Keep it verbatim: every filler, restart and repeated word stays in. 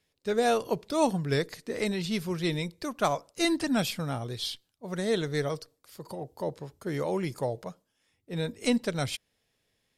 Terwijl op het ogenblik de energievoorziening totaal internationaal is. Over de hele wereld verkopen, kun je olie kopen in een internationaal.